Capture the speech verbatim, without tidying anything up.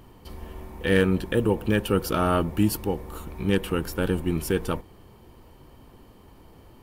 And ad hoc networks are bespoke networks that have been set up